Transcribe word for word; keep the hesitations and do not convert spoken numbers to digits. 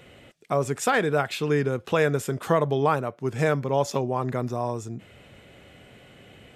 I was excited actually to play in this incredible lineup with him, but also Juan Gonzalez and